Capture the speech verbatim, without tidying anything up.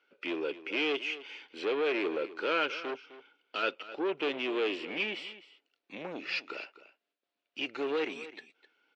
Пила печь, заварила кашу, откуда ни возьмись, мышка, и говорит: